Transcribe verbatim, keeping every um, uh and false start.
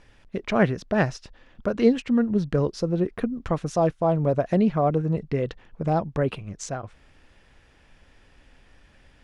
It tried its best, but the instrument was built so that it couldn't prophesy fine weather any harder than it did without breaking itself.